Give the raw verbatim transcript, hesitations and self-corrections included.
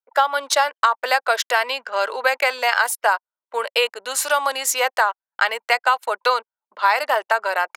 एका मनशान आपल्या कश्टांनी घर उबें केल्लें आसता पूण एक दुसरो मनीस येता आनी तेका फटोवन भायर घालता घरांतलो.